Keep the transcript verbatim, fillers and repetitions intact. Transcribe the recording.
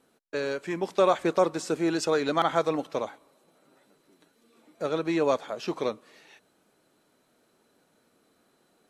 في مقترح في طرد السفير الإسرائيلي، مع هذا المقترح أغلبية واضحة. شكرا.